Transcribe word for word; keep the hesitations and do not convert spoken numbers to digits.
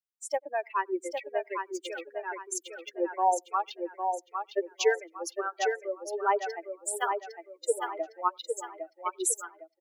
Stefano Cati then remembered his joke about his joke to evolve much and evolve much, but the German was wound up for a whole lifetime himself to wind up, watch to wind up, watch to wind up.